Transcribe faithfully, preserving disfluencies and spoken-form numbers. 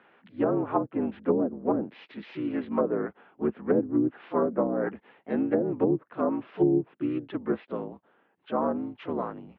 Young Hawkins go at once to see his mother, with Redruth for a guard, and then both come full speed to Bristol. John Trelawney.